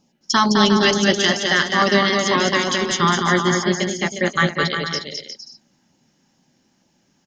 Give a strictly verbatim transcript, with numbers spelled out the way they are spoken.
Some linguists suggest that Northern and Southern Chukchan are distinct and separate languages.